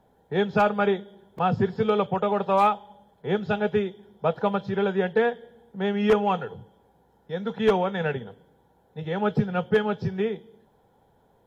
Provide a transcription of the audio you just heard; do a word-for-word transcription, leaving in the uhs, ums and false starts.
ఏం సార్ మరి మా సిరిసిల్లలో పొట్టగొడతావా, ఏం సంగతి బతుకమ్మ చీరలది అంటే మేము ఇయ్యము అన్నాడు. ఎందుకు ఇయ్యవు అని నేను అడిగినా. నీకేమొచ్చింది, నొప్పేమొచ్చింది,